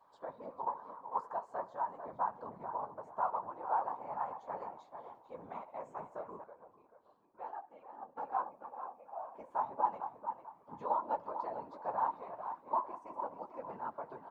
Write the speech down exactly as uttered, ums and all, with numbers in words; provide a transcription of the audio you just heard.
उसका सच जाने के बाद तो भी बहुत पछतावा होने वाला है। आई चैलेंज कि मैं ऐसा जरूर करूंगी। वेल अब देखा कि साहिबा ने जो अंगद को चैलेंज करा है वो किसी सबूत के बिना पर तो